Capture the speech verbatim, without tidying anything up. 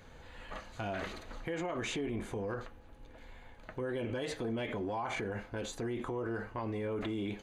Uh, here's what we're shooting for. We're going to basically make a washer that's three quarter on the O D